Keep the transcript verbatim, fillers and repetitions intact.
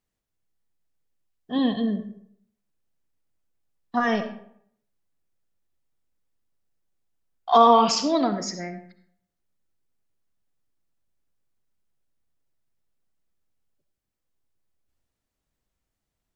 うんうん。はい。ああ、そうなんですね。